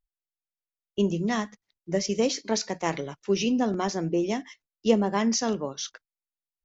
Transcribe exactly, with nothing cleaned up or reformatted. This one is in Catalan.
Indignat, decideix rescatar-la, fugint del mas amb ella i amagant-se al bosc.